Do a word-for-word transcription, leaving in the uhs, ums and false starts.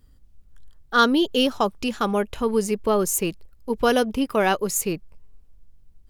আমি এই শক্তি সামৰ্থ্য বুজি পোৱা উচিত, উপলব্ধি কৰা উচিত।